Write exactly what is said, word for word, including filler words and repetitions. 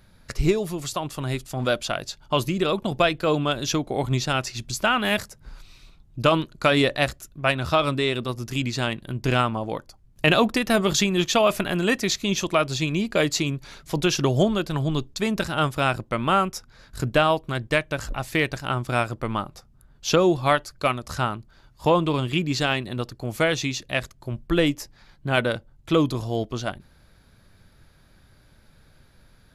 echt heel veel verstand van heeft van websites. Als die er ook nog bij komen, zulke organisaties bestaan echt, dan kan je echt bijna garanderen dat het redesign een drama wordt. En ook dit hebben we gezien, dus ik zal even een analytics screenshot laten zien. Hier kan je het zien, van tussen de honderd en honderdtwintig aanvragen per maand, gedaald naar dertig à veertig aanvragen per maand. Zo hard kan het gaan. Gewoon door een redesign en dat de conversies echt compleet naar de kloten geholpen zijn.